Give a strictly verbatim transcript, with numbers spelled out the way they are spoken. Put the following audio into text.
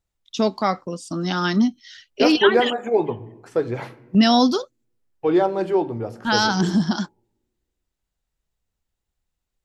Çok haklısın yani. E, Biraz yani polyanlacı oldum kısaca. ne oldun? Polyanlacı oldum biraz kısaca. Ha.